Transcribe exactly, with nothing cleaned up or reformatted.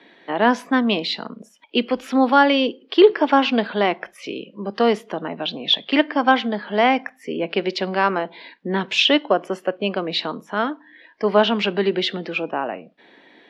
raz na miesiąc i podsumowali kilka ważnych lekcji, bo to jest to najważniejsze, kilka ważnych lekcji, jakie wyciągamy na przykład z ostatniego miesiąca, to uważam, że bylibyśmy dużo dalej.